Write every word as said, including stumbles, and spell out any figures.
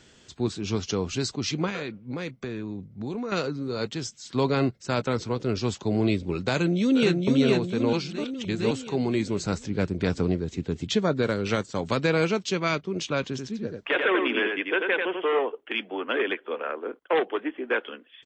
spus Jos Ceaușescu și mai, mai pe urmă acest slogan s-a transformat în Jos comunismul. Dar în iunie, în iunie o mie nouă sute nouăzeci și doi, Jos comunismul s-a strigat în piața universității. Ce v-a deranjat sau v-a deranjat ceva atunci la acest strigăt? Piața universității a fost o tribună electorală a opoziției de atunci.